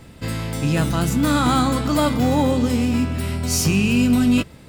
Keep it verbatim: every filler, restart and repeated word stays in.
Я познал глаголы симни.